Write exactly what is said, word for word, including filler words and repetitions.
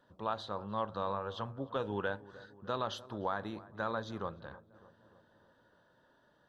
plaça al nord de la desembocadura de l'estuari de la Gironda.